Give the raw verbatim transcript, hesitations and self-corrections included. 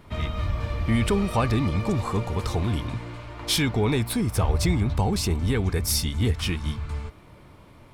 与中华人民共和国同龄，是国内最早经营保险业务的企业之一。